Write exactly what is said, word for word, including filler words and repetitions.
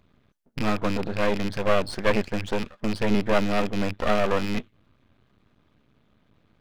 maakondade säilimise vajaduse käsitlemisel on seni peamine argument ajalooline